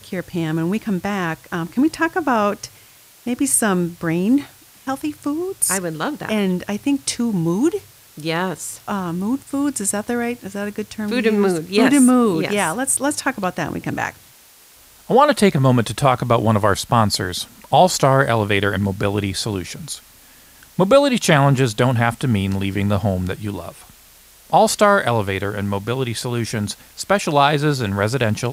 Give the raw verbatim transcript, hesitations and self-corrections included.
here, Pam. When we come back, um, can we talk about maybe some brain healthy foods? I would love that. And I think too, mood. Yes. Uh, mood foods. Is that the right? Is that a good term? Food and mood. Yes. Food and mood. Yes. Yeah. Let's let's talk about that when we come back. I want to take a moment to talk about one of our sponsors, All-Star Elevator and Mobility Solutions. Mobility challenges don't have to mean leaving the home that you love. All-Star Elevator and Mobility Solutions specializes in residential